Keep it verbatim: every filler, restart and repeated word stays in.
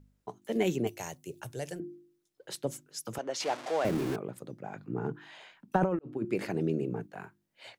Δεν έγινε κάτι, απλά ήταν στο, στο φαντασιακό έμεινε όλο αυτό το πράγμα, παρόλο που υπήρχαν μηνύματα.